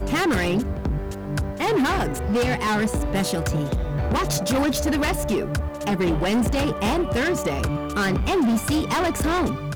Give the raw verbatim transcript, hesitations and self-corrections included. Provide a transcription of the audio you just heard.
hammering, and hugs. They're our specialty. Watch George to the Rescue every Wednesday and Thursday on N B C L X Home.